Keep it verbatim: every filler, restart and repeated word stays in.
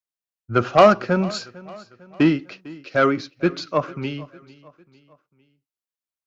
The falcon's beak carries bits of me.